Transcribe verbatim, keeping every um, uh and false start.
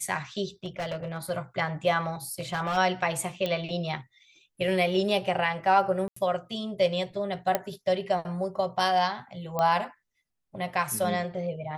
paisajística, lo que nosotros planteamos, se llamaba el paisaje de la línea. Era una línea que arrancaba con un fortín, tenía toda una parte histórica muy copada el lugar, una casona uh-huh. antes de Veranillo,